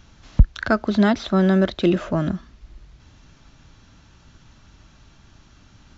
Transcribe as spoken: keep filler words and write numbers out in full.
как узнать свой номер телефона